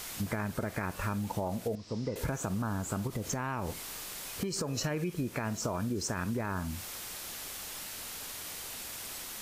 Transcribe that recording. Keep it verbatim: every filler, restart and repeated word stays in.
การประกาศธรรมขององค์สมเด็จพระสัมมาสัมพุทธเจ้าที่ทรงใช้วิธีการสอนอยู่สามอย่าง